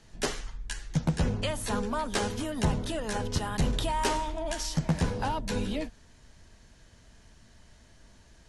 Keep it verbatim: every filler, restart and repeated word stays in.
Yes, I'ma love you like you love Johnny Cash. I'll be your